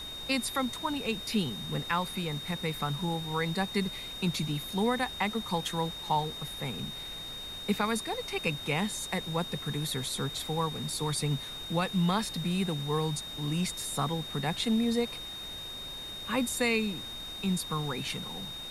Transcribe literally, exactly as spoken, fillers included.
It's from twenty eighteen, when Alfie and Pepe Fanjul were inducted into the Florida Agricultural Hall of Fame. If I was going to take a guess at what the producers searched for when sourcing what must be the world's least subtle production music, I'd say inspirational.